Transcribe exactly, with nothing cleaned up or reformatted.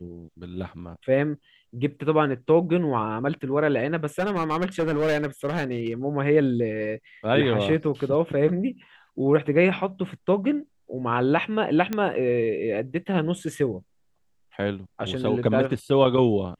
باللحمه. فاهم. جبت طبعا الطاجن وعملت الورق العنب، بس انا ما ما عملتش انا الورق العنب الصراحه، يعني ماما هي اللي اللي ايوه. حشيته كده اهو، فاهمني. ورحت جاي حاطه في الطاجن، ومع اللحمه اللحمه آه، اديتها نص سوا. حلو، عشان وسو اللي انت كملت عارف. السوا جوه.